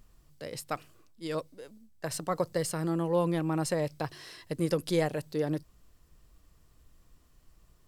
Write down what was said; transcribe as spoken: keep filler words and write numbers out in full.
pakotteista. Jo, tässä pakotteissahan on ollut ongelmana se, että, että niitä on kierretty ja nyt